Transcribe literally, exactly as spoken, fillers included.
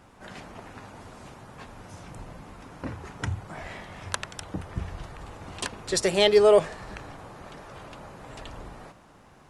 Just a handy little